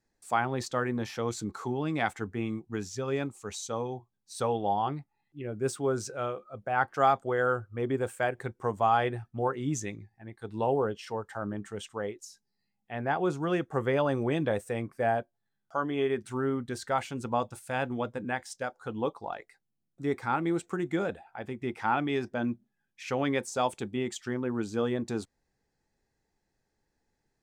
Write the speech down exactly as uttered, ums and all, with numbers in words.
finally starting to show some cooling after being resilient for so, so long. You know, this was a, a backdrop where maybe the Fed could provide more easing and it could lower its short-term interest rates. And that was really a prevailing wind, I think, that permeated through discussions about the Fed and what the next step could look like. The economy was pretty good. I think the economy has been showing itself to be extremely resilient as